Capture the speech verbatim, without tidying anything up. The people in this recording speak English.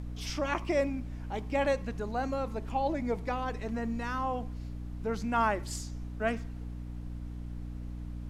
tracking. I get it, the dilemma of the calling of God, and then now there's knives, right?